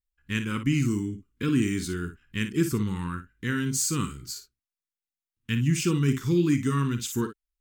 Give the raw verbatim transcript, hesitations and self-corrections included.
and Abihu, Eleazar, and Ithamar, Aaron's sons. And you shall make holy garments for